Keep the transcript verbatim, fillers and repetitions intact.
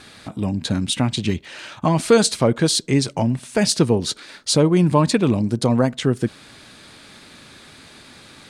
long-term strategy. Our first focus is on festivals, so we invited along the director of the